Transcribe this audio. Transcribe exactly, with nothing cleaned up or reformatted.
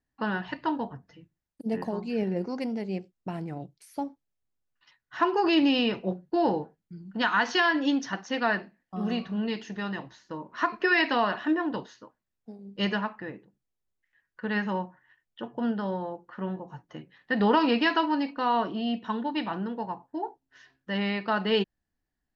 약간 했던 것 같아. 근데 그래서 거기에 외국인들이 많이 없어? 한국인이 없고 음. 그냥 아시안인 자체가 우리 아, 동네 주변에 없어. 학교에도 한 명도 없어. 음. 애들 학교에도. 그래서 조금 더 그런 것 같아. 근데 너랑 얘기하다 보니까 이 방법이 맞는 것 같고, 내가 내